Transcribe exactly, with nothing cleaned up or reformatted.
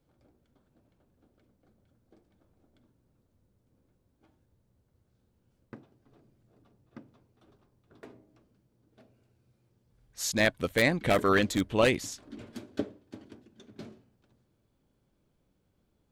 Snap the fan cover into place.